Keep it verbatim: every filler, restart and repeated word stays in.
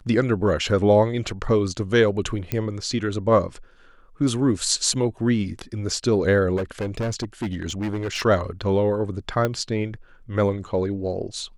The underbrush had long interposed a veil between him and the cedars above, whose roofs smoke-wreathed in the still air like fantastic figures weaving a shroud to lower over the time-stained, melancholy walls.